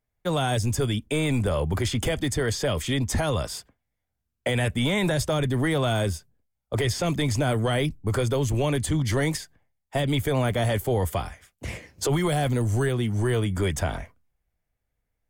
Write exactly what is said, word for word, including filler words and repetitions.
realize until the end, though, because she kept it to herself. She didn't tell us. And at the end, I started to realize, okay, something's not right, because those one or two drinks had me feeling like I had four or five. So we were having a really, really good time.